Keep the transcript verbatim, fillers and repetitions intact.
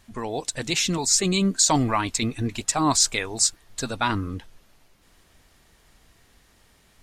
brought additional singing, songwriting and guitar skills to the band.